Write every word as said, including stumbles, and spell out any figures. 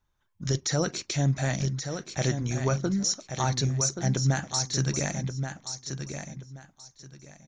The Telic campaign the Telic added campaign new weapons, added items, weapons, and maps items, to the game. And maps to the game.